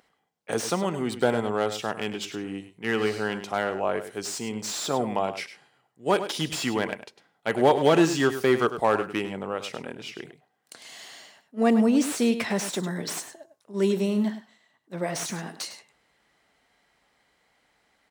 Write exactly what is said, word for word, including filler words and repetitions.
As someone who's been in the restaurant industry nearly her entire life, has seen so much, what keeps you in it? Like, what what is your favorite part of being in the restaurant industry? When we see customers leaving the restaurant